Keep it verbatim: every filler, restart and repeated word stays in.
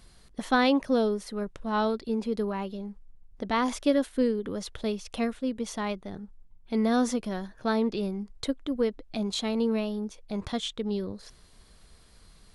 The fine clothes were plowed into the wagon. The basket of food was placed carefully beside them, and Nausicaa climbed in, took the whip and shining reins, and touched the mules.